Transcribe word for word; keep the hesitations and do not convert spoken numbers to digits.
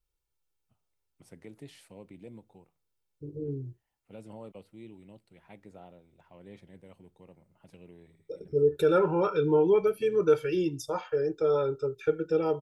ما سجلتش فهو بيلم الكوره. مم. فلازم هو يبقى طويل وينط ويحجز على اللي حواليه عشان يقدر ياخد الكوره، ما حدش غيره طب يلمها. الكلام هو الموضوع ده فيه مدافعين صح؟ يعني انت انت بتحب تلعب